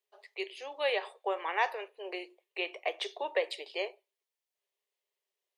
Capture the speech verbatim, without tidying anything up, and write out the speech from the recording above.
гэж рүүгээ явахгүй манад унтна гээд ажиггүй байж билээ.